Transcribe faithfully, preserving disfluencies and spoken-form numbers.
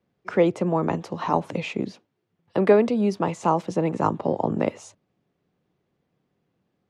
creating more mental health issues. I'm going to use myself as an example on this.